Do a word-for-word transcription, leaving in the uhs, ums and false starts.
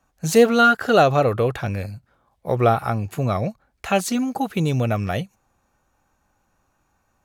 जेब्ला खोला भारताव थाङो, अब्ला आं फुंआव थाजिम कफिनि मोनामनाय।